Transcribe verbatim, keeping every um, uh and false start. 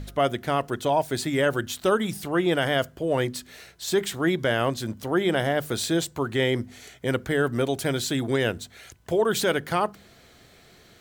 By the conference office, he averaged thirty-three and a half points, six rebounds, and three and a half assists per game in a pair of Middle Tennessee wins. Porter set a comp.